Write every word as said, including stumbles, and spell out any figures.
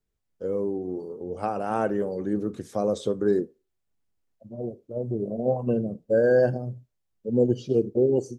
É o, o Harari, é um livro que fala sobre a evolução do homem na Terra, como ele chegou,